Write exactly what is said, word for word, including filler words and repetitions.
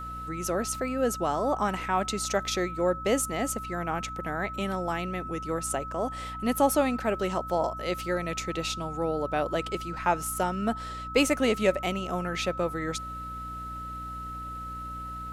resource for you as well on how to structure your business if you're an entrepreneur in alignment with your cycle. And it's also incredibly helpful if you're in a traditional role about like if you have some, basically if you have any ownership over your